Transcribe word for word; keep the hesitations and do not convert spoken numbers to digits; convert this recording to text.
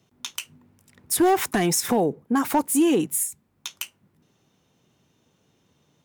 twelve times four na forty-eight.